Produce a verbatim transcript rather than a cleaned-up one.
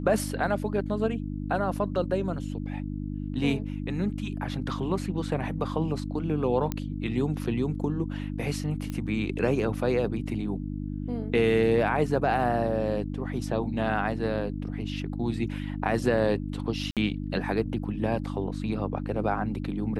بس انا في وجهة نظري انا افضل دايما الصبح. ليه؟ مم. ان انت عشان تخلصي، بصي انا احب اخلص كل اللي وراكي اليوم في اليوم كله، بحيث ان انت تبقي رايقه وفايقه بقيه اليوم. مم. آه عايزه بقى تروحي ساونا، عايزه تروحي الشاكوزي، عايزه تخشي الحاجات دي كلها تخلصيها، بعد كده بقى عندك اليوم